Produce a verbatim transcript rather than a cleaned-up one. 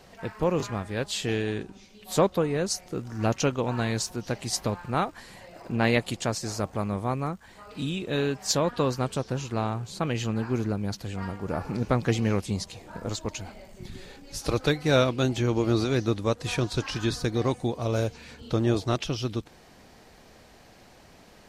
porozmawiać, co to jest, dlaczego ona jest tak istotna, na jaki czas jest zaplanowana i co to oznacza też dla samej Zielonej Góry, dla miasta Zielona Góra. Pan Kazimierz Otyński rozpoczyna. Strategia będzie obowiązywać do dwa tysiące trzydziestego roku, ale to nie oznacza, że do